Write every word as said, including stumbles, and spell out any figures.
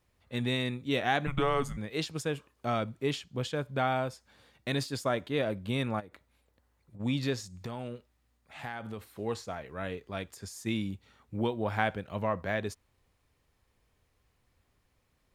And then yeah, Abner dies, and then Ishbosheth, uh, Ishbosheth dies, and it's just like yeah, again, like we just don't have the foresight, right? Like to see what will happen of our baddest.